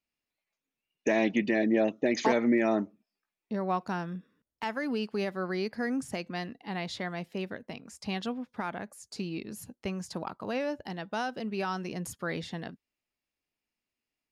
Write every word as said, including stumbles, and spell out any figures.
Thank you, Danielle. Thanks for oh, having me on. You're welcome. Every week we have a recurring segment and I share my favorite things, tangible products to use, things to walk away with, and above and beyond the inspiration of